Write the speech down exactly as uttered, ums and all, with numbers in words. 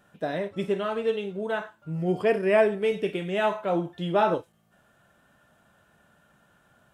¿eh? Dice, no ha habido ninguna mujer realmente que me ha cautivado.